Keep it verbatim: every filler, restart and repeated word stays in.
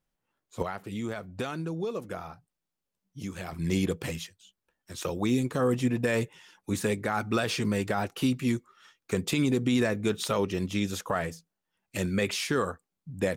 So after you have done the will of God, you have need of patience. And so we encourage you today. We say, God bless you. May God keep you. Continue to be that good soldier in Jesus Christ, and make sure that